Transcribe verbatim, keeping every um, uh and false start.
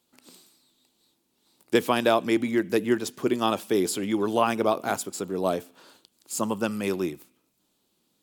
They find out maybe you're, that you're just putting on a face or you were lying about aspects of your life. Some of them may leave.